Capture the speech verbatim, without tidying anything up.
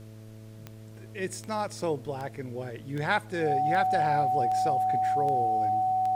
it's not so black and white. You have to you have to have like self-control and